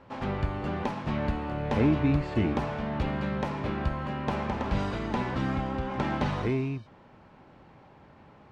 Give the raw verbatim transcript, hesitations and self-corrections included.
A B C. A